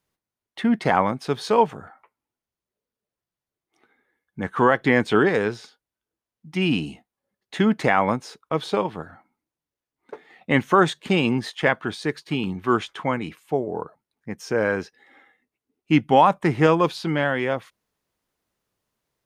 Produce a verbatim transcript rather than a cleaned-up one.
two talents of silver? And the correct answer is D, two talents of silver. In First Kings chapter sixteen, verse twenty-four, it says, he bought the hill of Samaria